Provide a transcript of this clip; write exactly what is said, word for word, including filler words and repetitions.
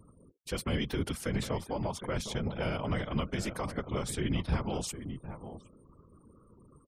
Just maybe to, to finish off one last question. Uh, on, a, on a busy Kafka cluster, you need Havells.